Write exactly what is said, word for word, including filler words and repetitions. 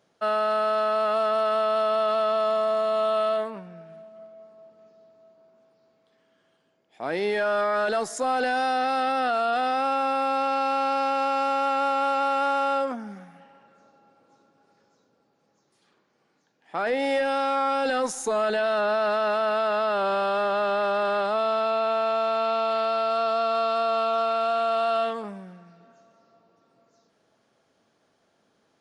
حي على الصلاة حي على الصلاة